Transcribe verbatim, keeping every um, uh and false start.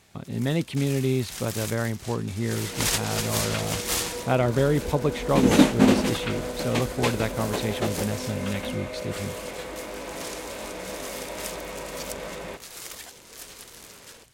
In many communities, but uh, very important here, we've had our, uh, had our very public struggles with this issue. So I look forward to that conversation with Vanessa next week. Stay tuned.